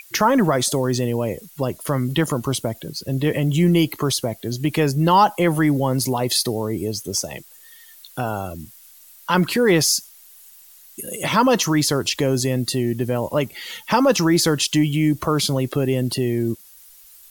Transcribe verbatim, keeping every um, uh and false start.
trying to write stories anyway, like from different perspectives and and unique perspectives, because not everyone's life story is the same. Um, I'm curious, how much research goes into develop, like how much research do you personally put into